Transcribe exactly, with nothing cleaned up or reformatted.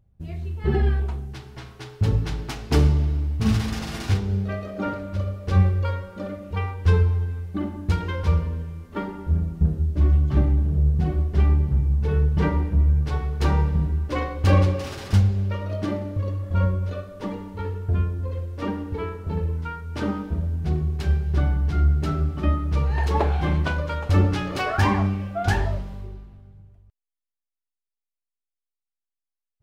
Here she comes.